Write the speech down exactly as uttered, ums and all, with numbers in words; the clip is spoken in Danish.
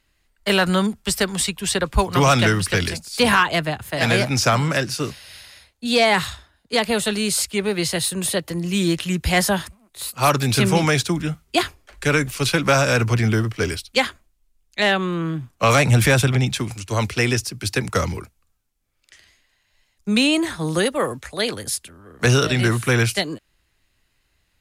Eller noget bestemt musik, du sætter på, når du har en løbeplaylist. Det har jeg i hvert fald. Men er det den samme altid? Ja, yeah. Jeg kan jo så lige skippe, hvis jeg synes, at den lige ikke lige passer. Har du din telefon med i studiet? Ja. Kan du fortælle, hvad er det på din løbeplaylist? Ja. Um... Og ring halvfjerds elleve ni tusind, hvis du har en playlist til bestemt gørmål. Min løbeplaylist. Hvad hedder din løbeplaylist? Den...